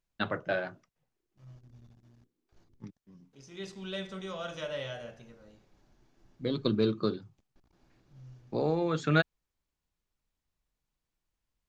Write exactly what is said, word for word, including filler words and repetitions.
पड़ता है। इसीलिए स्कूल लाइफ थोड़ी और ज्यादा याद आती है भाई। बिल्कुल बिल्कुल। ओ सुना